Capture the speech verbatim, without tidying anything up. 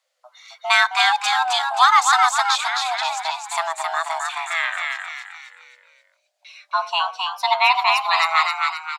Now, now, now, now, what are some of the challenges that some of them others have? Okay, okay, so the very first one I had, I had, I had.